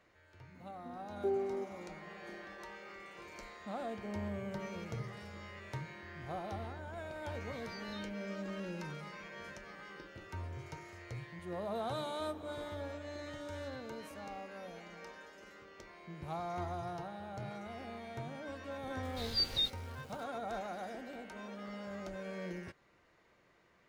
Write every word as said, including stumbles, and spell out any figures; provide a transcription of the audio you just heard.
भादो भादो भादो जो सावन भादो भादो